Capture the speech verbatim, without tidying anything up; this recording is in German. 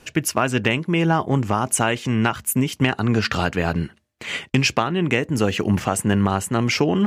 beispielsweise Denkmäler und Wahrzeichen nachts nicht mehr angestrahlt werden. In Spanien gelten solche umfassenden Maßnahmen schon,